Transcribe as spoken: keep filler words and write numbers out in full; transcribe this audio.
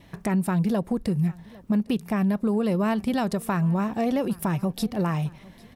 การฟังที่เราพูดถึงอ่ะมันปิดการรับรู้เลยว่าที่เราจะฟังว่าเอ้ยแล้วอีกฝ่ายเขาคิดอะไร